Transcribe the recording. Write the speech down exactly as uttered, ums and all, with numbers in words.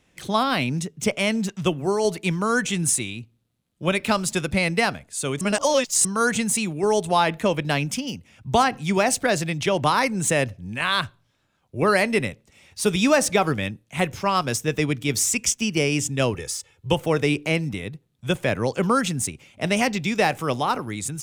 declined to end the world emergency when it comes to the pandemic. So it's an emergency worldwide COVID nineteen. But U S President Joe Biden said, nah, we're ending it. So the U S government had promised that they would give sixty days notice before they ended the federal emergency. And they had to do that for a lot of reasons.